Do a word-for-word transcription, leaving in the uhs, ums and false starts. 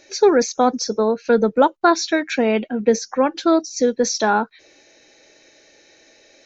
Also responsible for the blockbuster trade of disgruntled superstar.